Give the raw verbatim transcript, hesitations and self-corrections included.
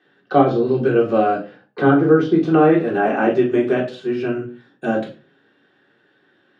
caused a little bit of uh, controversy tonight, and I, I did make that decision uh,